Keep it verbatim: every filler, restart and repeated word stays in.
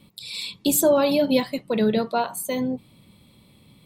Hizo varios viajes por Europa Central.